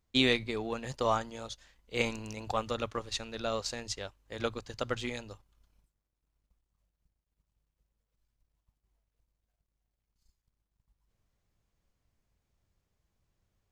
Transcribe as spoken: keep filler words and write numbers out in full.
ve que hubo en estos años en, en cuanto a la profesión de la docencia. ¿Es lo que usted está percibiendo?